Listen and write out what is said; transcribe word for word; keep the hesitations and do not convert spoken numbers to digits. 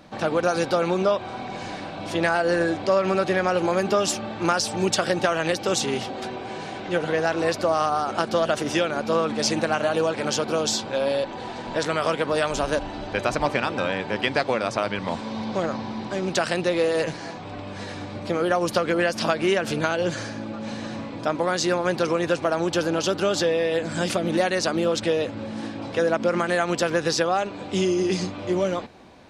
Te acuerdas de todo el mundo, al final todo el mundo tiene malos momentos, más mucha gente ahora en estos y yo creo que darle esto a, a toda la afición, a todo el que siente la Real igual que nosotros, eh, es lo mejor que podíamos hacer. Te estás emocionando, ¿eh? ¿De quién te acuerdas ahora mismo? Bueno, hay mucha gente que, que me hubiera gustado que hubiera estado aquí, al final tampoco han sido momentos bonitos para muchos de nosotros, eh, hay familiares, amigos que, que de la peor manera muchas veces se van y, y bueno...